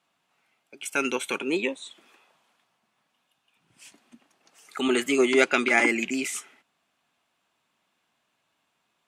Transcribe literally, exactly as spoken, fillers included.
Aquí están dos tornillos. Como les digo, yo ya cambié el iris